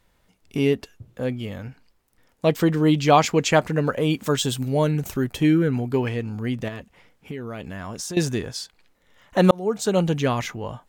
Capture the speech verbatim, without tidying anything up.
it again. I'd like for you to read Joshua chapter number eight, verses one through two, and we'll go ahead and read that here right now. It says this, "And the Lord said unto Joshua,